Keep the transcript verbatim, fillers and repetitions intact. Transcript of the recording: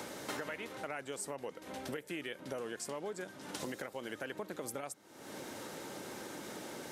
Говорит Радио Свобода. В эфире «Дороги к свободе». У микрофона Виталий Портников. Здравствуйте.